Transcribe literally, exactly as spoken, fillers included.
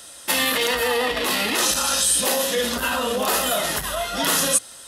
Smoking marijuana.